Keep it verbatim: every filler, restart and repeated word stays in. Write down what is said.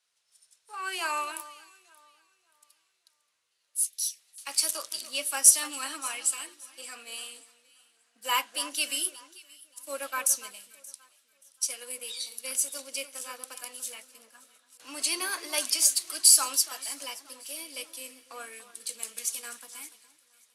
हाँ यार। अच्छा तो ये फर्स्ट टाइम हुआ है हमारे साथ कि हमें ब्लैक पिंक के भी फोटो कार्ड्स मिले। चलो भी देखते हैं। वैसे तो मुझे इतना ज़्यादा पता नहीं ब्लैक पिंक का। मुझे ना लाइक जस्ट कुछ सॉन्ग्स पता है ब्लैक पिंक के, लेकिन और मुझे मेंबर्स के नाम पता है।